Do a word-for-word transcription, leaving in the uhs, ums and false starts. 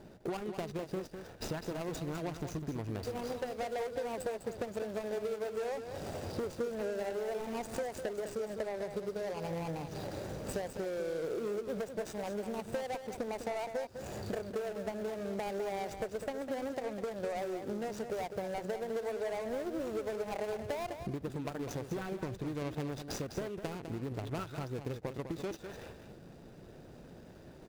¿Cuántas veces se ha quedado sin agua estos últimos meses? La última fue justo enfrente donde vivo yo, sí, sí, desde las diez de la noche hasta el día siguiente a las dos y pico de la mañana. O sea que, y, y después en la misma acera, justo más abajo, rompieron también varias, porque están últimamente rompiendo, ahí no sé qué hacen, las deben de volver a unir y vuelven a reventar. Vive es un barrio social construido en los años setenta, viviendas bajas de tres cuatro pisos,